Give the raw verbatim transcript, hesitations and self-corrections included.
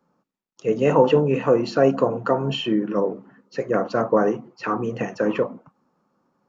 爺爺好鍾意去西貢金樹路食油炸鬼炒麵艇仔粥